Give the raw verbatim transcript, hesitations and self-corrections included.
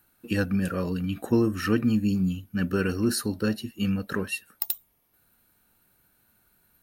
І адмірали ніколи в жодній війні не берегли солдатів і матросів.